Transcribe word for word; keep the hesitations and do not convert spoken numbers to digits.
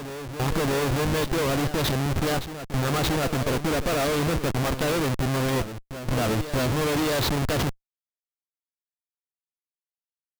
aunque desde Meteo Galicia se anuncia una máxima temperatura para hoy en esta comarca de veintinueve grados. Tras nueve días sin casos